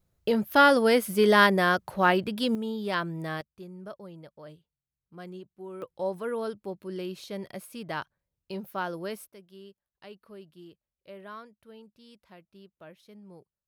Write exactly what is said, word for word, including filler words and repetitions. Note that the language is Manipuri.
ꯏꯝꯐꯥꯜ ꯋꯦꯁ ꯖꯤꯂꯥꯅ ꯈ꯭ꯋꯥꯏꯗꯒꯤ ꯃꯤ ꯌꯥꯝꯅ ꯇꯤꯟꯕ ꯑꯣꯏꯅ ꯑꯣꯏ꯫ ꯃꯅꯤꯄꯨꯔ ꯑꯣꯚꯔꯑꯣꯜ ꯄꯣꯄꯨꯂꯦꯁꯟ ꯑꯁꯤꯗ ꯏꯝꯐꯥꯜ ꯋꯦꯁꯇꯒꯤ ꯑꯩꯈꯣꯏꯒꯤ ꯑꯦꯔꯥꯎꯟ ꯇ꯭ꯋꯦꯟꯇꯤ ꯊꯥꯔꯇꯤ ꯄꯔꯁꯦꯟꯃꯨꯛ